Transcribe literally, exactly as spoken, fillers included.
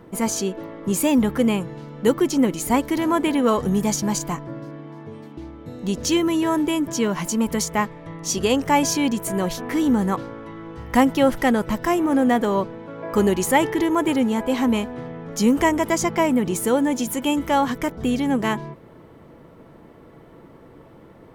目指し、にせんろくねん独自のリサイクルモデルを生み出しました。リチウムイオン電池をはじめとした資源回収率の低いもの、環境負荷の高いものなどをこのリサイクルモデルに当てはめ、循環型社会の理想の実現化を図っているのが